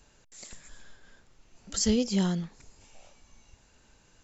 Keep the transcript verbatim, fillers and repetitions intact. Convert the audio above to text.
позови диану